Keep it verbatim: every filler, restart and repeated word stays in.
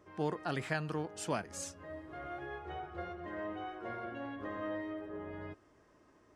por Alejandro Suárez.